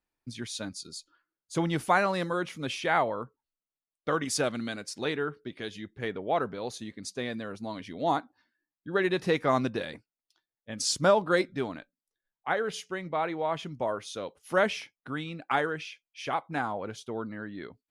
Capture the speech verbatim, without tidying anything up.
your senses. So when you finally emerge from the shower thirty-seven minutes later, because you pay the water bill so you can stay in there as long as you want, you're ready to take on the day and smell great doing it. Irish Spring Body Wash and Bar Soap. Fresh, green, Irish. Shop now at a store near you.